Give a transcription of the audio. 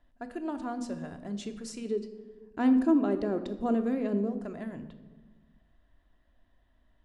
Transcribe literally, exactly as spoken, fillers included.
I could not answer her, and she proceeded, "I am come, I doubt, upon a very unwelcome errand."